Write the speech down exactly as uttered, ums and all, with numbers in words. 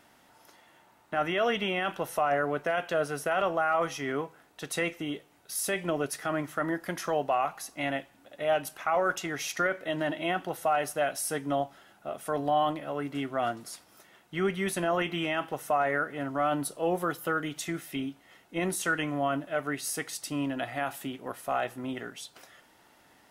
Now the L E D amplifier, what that does is that allows you to take the signal that's coming from your control box and it adds power to your strip and then amplifies that signal uh, for long L E D runs. You would use an L E D amplifier in runs over thirty-two feet, inserting one every sixteen and a half feet or five meters.